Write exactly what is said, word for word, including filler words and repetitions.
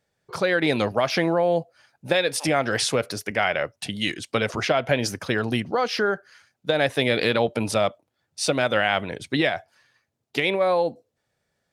clarity in the rushing role, then it's DeAndre Swift is the guy to, to use. But if Rashad Penny's the clear lead rusher, then I think it, it opens up some other avenues. But yeah, Gainwell